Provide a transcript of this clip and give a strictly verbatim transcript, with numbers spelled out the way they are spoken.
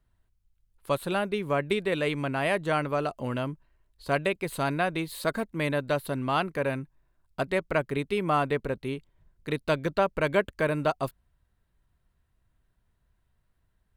ਫ਼ਸਲਾਂ ਦੀ ਵਾਢੀ ਦੇ ਲਈ ਮਨਾਇਆ ਜਾਣ ਵਾਲਾ ਓਣਮ ਸਾਡੇ ਕਿਸਾਨਾਂ ਦੀ ਸਖ਼ਤ ਮਿਹਨਤ ਦਾ ਸਨਮਾਨ ਕਰਨ ਅਤੇ ਪ੍ਰਕਿਰਤੀ ਮਾਂ ਦੇ ਪ੍ਰਤੀ ਕ੍ਰਿਤੱਗਤਾ ਪ੍ਰਗਟ ਕਰਨ ਦਾ ਅਵਸਰ